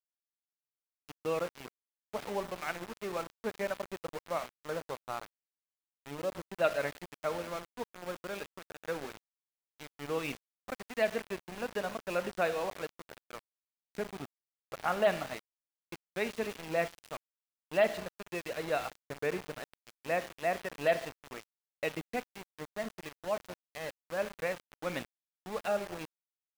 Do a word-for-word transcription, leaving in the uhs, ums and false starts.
دور wax walba macna wixii waa lagu keenay markii dad waxba laga soo saaray yuradu sida aragtida xawil waan ku qumay barel isku xidhaway bilooyin marka sida darteed jumladana marka la dhisayo waa wax la isku xidho ka gudub waxaan leenahay especially in Latin Latin fideedi ayaa ah comparison Latin larger larger way a detective essentially watches well dressed women who always